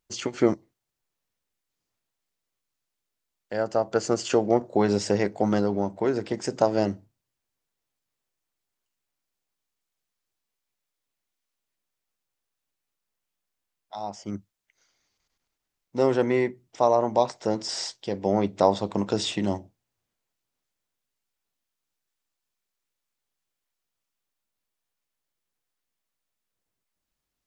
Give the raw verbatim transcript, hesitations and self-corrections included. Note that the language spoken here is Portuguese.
Assistir um filme. É, eu tava pensando em assistir alguma coisa. Você recomenda alguma coisa? O que que você tá vendo? Ah, sim. Não, já me falaram bastante que é bom e tal, só que eu nunca assisti, não.